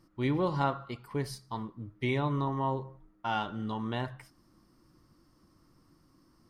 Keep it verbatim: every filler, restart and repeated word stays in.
We will have a quiz on binomial uh, nomenclature.